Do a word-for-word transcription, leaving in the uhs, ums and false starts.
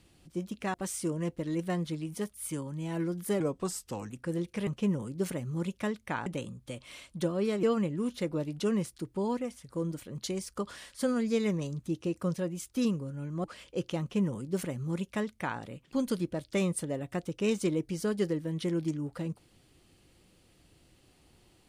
dedica passione per l'evangelizzazione e allo zelo apostolico del credente che noi dovremmo ricalcare. Gioia, leone, luce, guarigione e stupore, secondo Francesco, sono gli elementi che contraddistinguono il modo e che anche noi dovremmo ricalcare. Punto di partenza della catechesi è l'episodio del Vangelo di Luca in